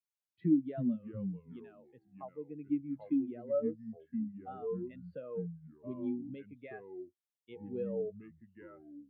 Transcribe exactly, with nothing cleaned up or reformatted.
two yellows, yellow. you know, it's probably going to give you two yellows. Two yellows. Um, and so when you make a guess, it will